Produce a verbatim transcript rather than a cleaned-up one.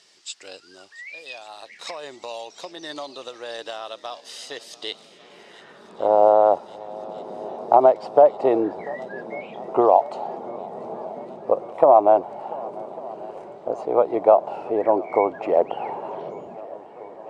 Straighten that. Here you are, coin ball coming in under the radar, about fifty. Uh, I'm expecting grot, but come on then. Let's see what you got for your Uncle Jed.